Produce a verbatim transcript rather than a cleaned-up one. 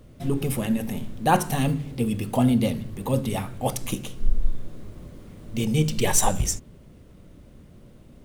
looking for anything. That time they will be calling them because they are hot cake. They need their service.